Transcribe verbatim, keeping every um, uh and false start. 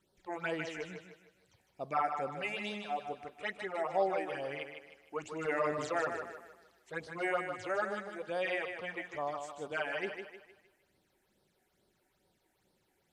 explanation about the meaning of the particular holy day which we are observing. Since we are observing the day of Pentecost today,